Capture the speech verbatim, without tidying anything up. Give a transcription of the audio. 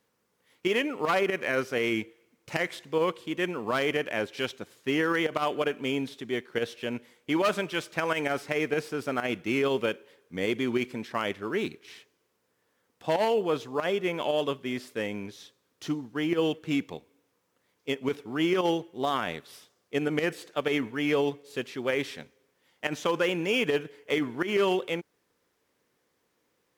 He didn't write it as a textbook. He didn't write it as just a theory about what it means to be a Christian. He wasn't just telling us, hey, this is an ideal that maybe we can try to reach. Paul was writing all of these things to real people with real lives in the midst of a real situation. And so they needed a real